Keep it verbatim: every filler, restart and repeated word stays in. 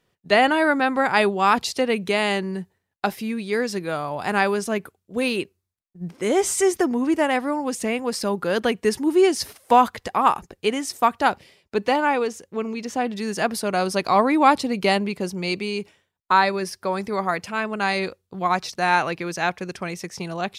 Then I remember I watched it again a few years ago and I was like, wait, this is the movie that everyone was saying was so good. Like, this movie is fucked up. It is fucked up. But then I was, when we decided to do this episode, I was like, I'll rewatch it again because maybe I was going through a hard time when I watched that. Like, it was after the twenty sixteen election.